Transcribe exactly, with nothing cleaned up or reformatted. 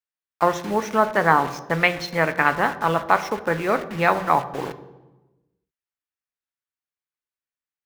Als murs laterals de menys llargada, a la part superior hi ha un òcul.